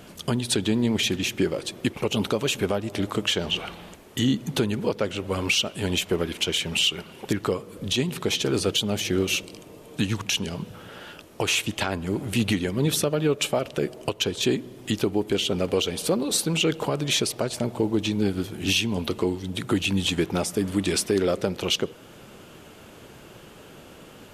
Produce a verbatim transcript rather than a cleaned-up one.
Oni codziennie musieli śpiewać i początkowo śpiewali tylko księża. I to nie było tak, że była msza i oni śpiewali w czasie mszy, tylko dzień w kościele zaczynał się już jucznią, o świtaniu, wigilią. Oni wstawali o czwartej, o trzeciej i to było pierwsze nabożeństwo. No z tym, że kładli się spać tam koło godziny, zimą do koło godziny dziewiętnastej, dwudziestej, latem troszkę